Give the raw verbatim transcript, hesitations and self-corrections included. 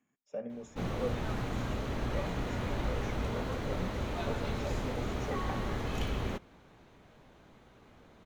Seine Musik wurde in englischen und deutschen Hörspielen, also in seinen beruflichen